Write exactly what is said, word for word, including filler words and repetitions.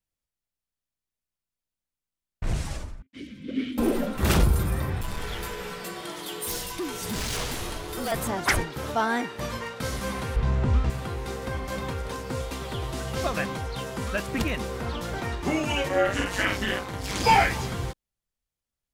Let's have some fun. Well then, let's begin. Who will emerge a champion? Fight!